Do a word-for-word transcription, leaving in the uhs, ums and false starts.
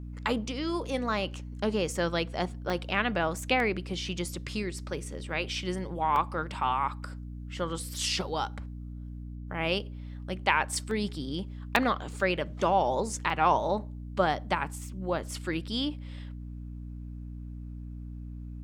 I do in like, okay, so like uh, like Annabelle, scary because she just appears places, right? She doesn't walk or talk. She'll just show up, right? Like that's freaky. I'm not afraid of dolls at all, but that's what's freaky.